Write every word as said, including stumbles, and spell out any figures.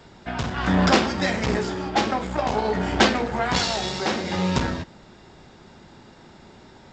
Couple days on the floor, in the ground, baby.